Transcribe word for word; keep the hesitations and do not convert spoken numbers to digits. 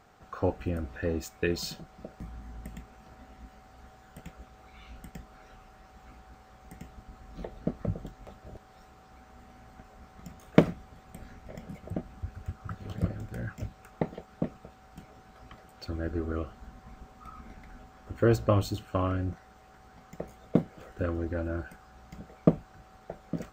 copy and paste this. There. So maybe we'll, the first bounce is fine, then we're gonna